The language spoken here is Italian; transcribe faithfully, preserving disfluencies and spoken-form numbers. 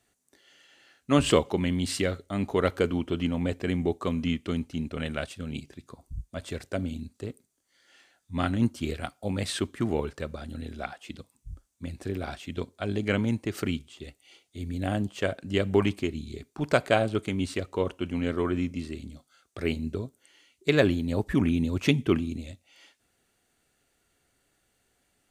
Non so come mi sia ancora accaduto di non mettere in bocca un dito intinto nell'acido nitrico, ma certamente mano intera ho messo più volte a bagno nell'acido, mentre l'acido allegramente frigge e minaccia diabolicherie. Puta caso che mi sia accorto di un errore di disegno. Prendo e la linea o più linee o cento linee